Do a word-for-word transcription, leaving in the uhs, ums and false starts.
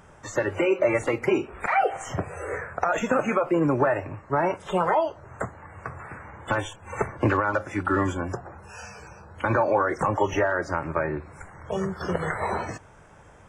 to set a date ASAP. Great! Uh, she talked to you about being in the wedding, right? Can't wait. I just need to round up a few groomsmen. And don't worry, Uncle Jared's not invited. Thank you.